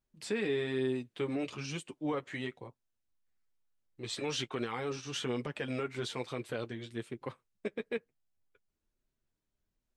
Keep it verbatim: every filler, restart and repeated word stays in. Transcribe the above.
Tu sais, et il te montre juste où appuyer, quoi. Mais sinon, j'y connais rien, je sais même pas quelle note je suis en train de faire dès que je l'ai fait, quoi.